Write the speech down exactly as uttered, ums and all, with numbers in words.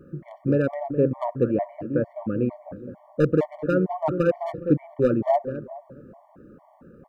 meramente materialistas y humanistas, o predicando la falsa espiritualidad,